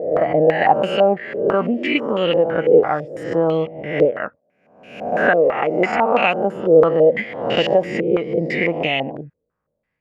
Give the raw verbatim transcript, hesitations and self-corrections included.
in the episode, there'll be people that are still there. So I did talk about this a little bit, but just to get into it again.